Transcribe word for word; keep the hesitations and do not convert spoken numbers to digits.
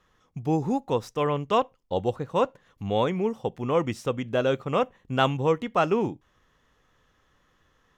বহু কষ্টৰ অন্তত অৱশেষত মই মোৰ সপোনৰ বিশ্ববিদ্যালয়খনত নামভৰ্তি পালোঁ